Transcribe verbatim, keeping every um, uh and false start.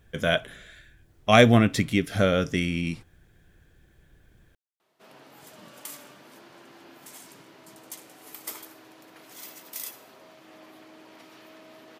that I wanted to give her the